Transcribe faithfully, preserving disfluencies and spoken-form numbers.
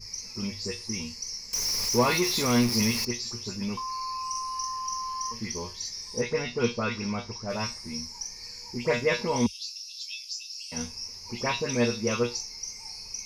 του νηψευτή. Ο Άγιος Ιωάννης γεννήθηκε στην Κωνσταντινούπολη. Έκανε το επάγγελμα του χαράκτη. Η καρδιά του όμως και κάθε μέρα διάβασε